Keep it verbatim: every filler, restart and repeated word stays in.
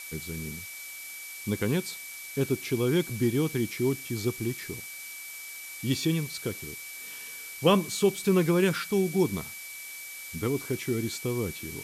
за ними. Наконец, этот человек берет Ричиотти за плечо. Есенин вскакивает. «Вам, собственно говоря, что угодно». «Да вот хочу арестовать его».